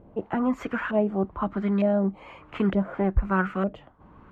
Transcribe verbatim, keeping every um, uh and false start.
Ni angen sicrhau fod popeth yn iawn cyn dechrau'r cyfarfod.